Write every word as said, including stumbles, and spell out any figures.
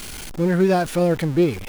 Wonder who that feller can be.